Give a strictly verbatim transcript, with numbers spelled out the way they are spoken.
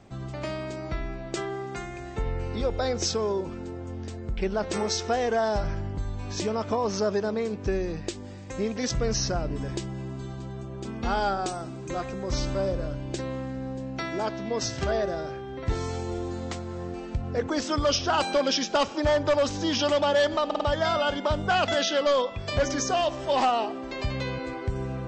Io penso che l'atmosfera sia una cosa veramente indispensabile. Ah, l'atmosfera, l'atmosfera. E qui sullo shuttle ci sta finendo l'ossigeno, Maremma Maiala, rimandatecelo, e si soffoca.